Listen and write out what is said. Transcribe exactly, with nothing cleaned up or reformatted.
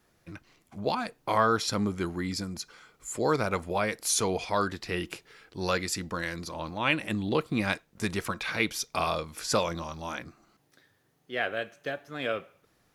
What are some of the reasons for that, of why it's so hard to take legacy brands online, and looking at the different types of selling online? Yeah, that's definitely a